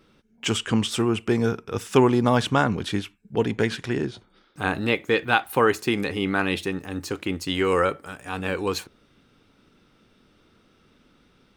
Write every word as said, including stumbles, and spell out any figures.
just comes through as being a, a thoroughly nice man, which is what he basically is. Uh, Nick, that, that Forest team that he managed and, and took into Europe, I know it was